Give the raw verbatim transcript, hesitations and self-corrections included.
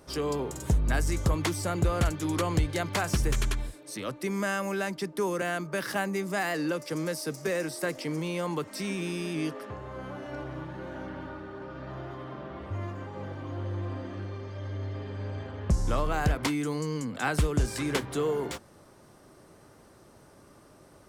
جو نزدیکام دوستم دارن دورا میگم پسته زیادی معمولن که دورم بخندی والا که مثل بروز تکی میام با تیغ لاغر بیرون از اول زیر دو